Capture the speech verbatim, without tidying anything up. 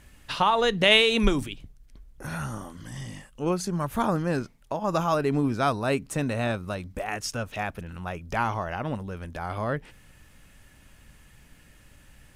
Holiday movie. Oh, man. Well, see, my problem is all the holiday movies I like tend to have, like, bad stuff happening. Like Die Hard. I don't want to live in Die Hard.